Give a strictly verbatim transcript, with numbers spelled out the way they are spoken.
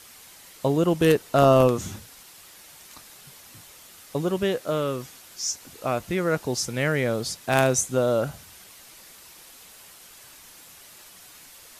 a little bit of a little bit of uh, theoretical scenarios as the